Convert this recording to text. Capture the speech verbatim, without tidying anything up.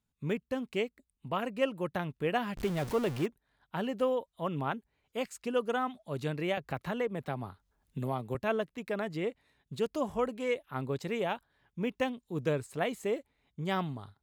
ᱢᱤᱫᱴᱟᱝ ᱠᱮᱠ ᱵᱟᱨᱜᱮᱞ ᱜᱚᱴᱟᱝ ᱯᱮᱲᱟ ᱦᱟᱹᱴᱤᱧ ᱟᱠᱚ ᱞᱟᱹᱜᱤᱫ ᱟᱞᱮ ᱫᱚ ᱚᱱᱢᱟᱱ ᱮᱠᱥ ᱠᱤᱞᱳᱜᱨᱟᱢ ᱳᱡᱚᱱ ᱨᱮᱭᱟᱜ ᱠᱟᱛᱷᱟ ᱞᱮ ᱢᱮᱛᱟᱢᱟ ᱾ ᱱᱚᱶᱟ ᱜᱚᱴᱟ ᱞᱟᱹᱠᱛᱤ ᱠᱟᱱᱟ ᱡᱮ ᱡᱚᱛᱚ ᱦᱚᱲ ᱜᱮ ᱟᱸᱜᱚᱪ ᱨᱮᱭᱟᱜ ᱢᱤᱫᱴᱟᱝ ᱩᱫᱟᱹᱨ ᱥᱞᱟᱭᱤᱥ ᱮ ᱧᱟᱢ ᱢᱟ ᱾